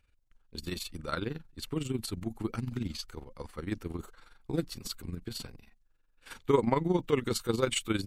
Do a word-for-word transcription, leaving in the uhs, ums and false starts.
Здесь и далее используются буквы английского алфавита в их латинском написании, то могу только сказать, что